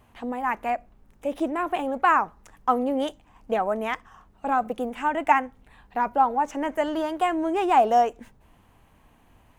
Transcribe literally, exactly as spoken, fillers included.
ทำไมล่ะแกแกคิดมากไปเองหรือเปล่าเอาอย่างนี้เดี๋ยววันนี้เราไปกินข้าวด้วยกันรับรองว่าฉันจะเลี้ยงแกมื้อใหญ่ๆเลย